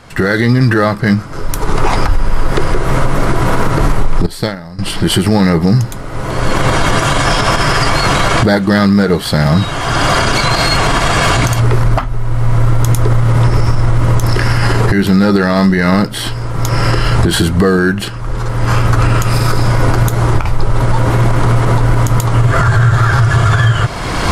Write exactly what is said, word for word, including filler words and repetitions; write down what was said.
dragging and dropping the sounds. This is one of them. Background meadow sound. Here's another ambiance. This is birds.